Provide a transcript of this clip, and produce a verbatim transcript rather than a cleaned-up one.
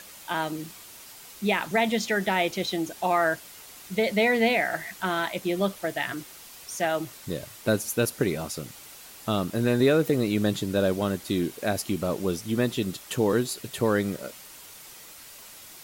um, yeah, registered dietitians are, they're there uh, if you look for them. So yeah, that's that's pretty awesome. Um, and then the other thing that you mentioned that I wanted to ask you about was you mentioned tours, touring.